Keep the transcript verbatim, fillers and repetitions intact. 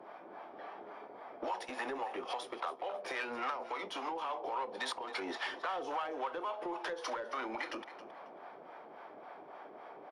What is the name of the hospital? Up till now, for you to know how corrupt this country is. That's why whatever protest we are doing, we need to